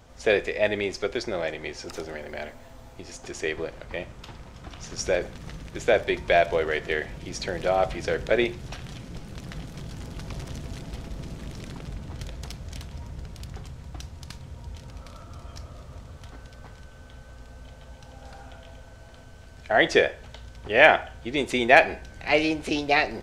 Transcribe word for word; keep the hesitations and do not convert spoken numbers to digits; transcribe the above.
Set it to enemies, but there's no enemies, so it doesn't really matter. You just disable it, okay? So it's that, it's that big bad boy right there. He's turned off, he's our buddy. Aren't you? Yeah, you didn't see nothing. I didn't see nothing.